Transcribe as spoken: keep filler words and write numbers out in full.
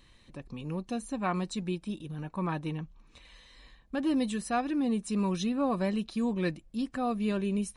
minuta sa vama će biti Ivana Komadina. Mada je među savremenicima uživao veliki ugled i kao violinista